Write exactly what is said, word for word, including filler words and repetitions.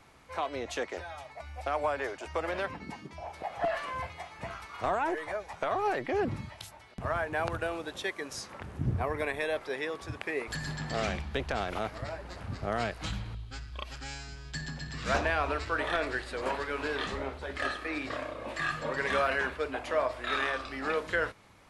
caught me a chicken. Now what do I do? Just put them in there? All right. There you go. All right, good. All right, now we're done with the chickens. Now we're gonna head up the hill to the pigs. All right, big time, huh? All right. All right. Right now, they're pretty hungry, so what we're gonna do is we're gonna take this feed, and we're gonna go out here and put in a trough. You're gonna have to be real careful.